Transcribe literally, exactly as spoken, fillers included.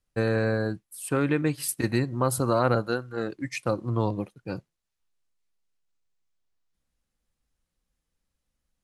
Ee, söylemek istediğin, masada aradığın e, üç tatlı ne olurdu kanka?